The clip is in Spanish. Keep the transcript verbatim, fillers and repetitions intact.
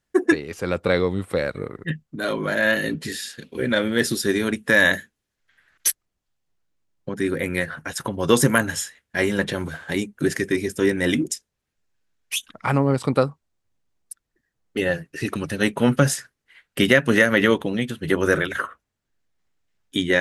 Sí, se la tragó mi perro. No manches. Bueno, a mí me sucedió ahorita, como te digo, en, eh, hace como dos semanas, ahí en la chamba. Ahí ves que te dije, estoy en el IMSS. Ah, no me habías contado. Mira, es que como tengo ahí compas, que ya pues ya me llevo con ellos, me llevo de relajo. Y ya